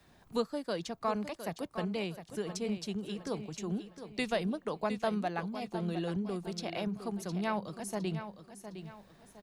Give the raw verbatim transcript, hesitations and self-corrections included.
vừa khơi gợi cho con cách giải quyết vấn đề dựa trên chính ý tưởng của chúng. Tuy vậy, mức độ quan tâm và lắng nghe của người lớn đối với trẻ em không giống nhau ở các gia đình.